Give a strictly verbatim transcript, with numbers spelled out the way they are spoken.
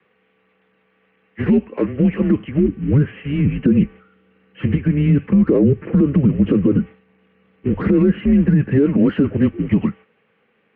유럽 안보협력기구 오에스씨 위원장이 지비그니에프 라우폴란드 외무장관은 우크라이나 시민들에 대한 러시아 군의 공격을